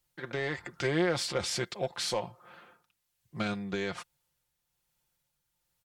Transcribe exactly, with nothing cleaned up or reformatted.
Det, det är stressigt också. Men det är